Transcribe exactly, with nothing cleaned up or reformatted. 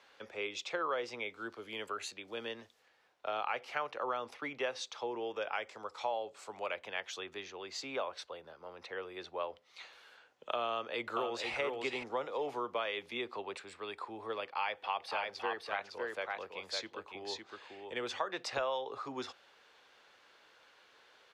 rampage terrorizing a group of university women. Uh, I count around three deaths total that I can recall from what I can actually visually see. I'll explain that momentarily as well. Um, a girl's um, a head girl's getting run over by a vehicle, which was really cool. Her like eye pops out. It's very practical, very effect practical looking, effect super looking, cool, super cool. And it was hard to tell who was